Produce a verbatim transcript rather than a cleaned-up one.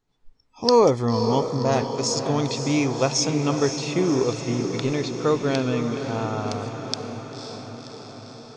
Hello everyone, welcome back. This is going to be lesson number two of the Beginner's Programming uh,